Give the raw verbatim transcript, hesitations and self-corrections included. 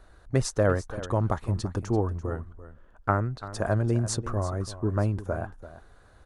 Miss Derrick had gone back into the drawing-room, and, to Emmeline's surprise, remained there.